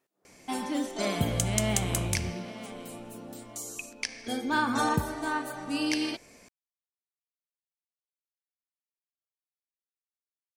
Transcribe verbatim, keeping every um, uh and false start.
To stay, 'cause my heart's not beating.